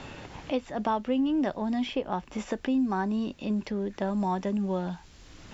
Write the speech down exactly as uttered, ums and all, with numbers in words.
it's about bringing the ownership of disciplined money into the modern world